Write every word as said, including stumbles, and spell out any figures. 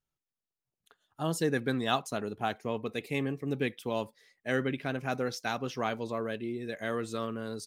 I don't say they've been the outsider of the Pac twelve, but they came in from the Big twelve. Everybody kind of had their established rivals already, the Arizonas,